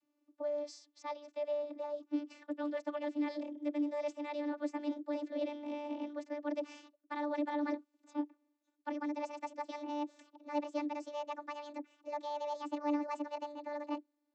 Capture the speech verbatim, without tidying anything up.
pues salirte de, de ahí. Os pregunto esto porque al final, dependiendo del escenario, ¿no? Pues también puede influir en, eh, en vuestro deporte, para lo bueno y para lo malo. Sí. Porque cuando te ves en esta situación, eh, no depresión, pero sí de, de acompañamiento, lo que debería ser bueno igual se convierte en todo lo contrario.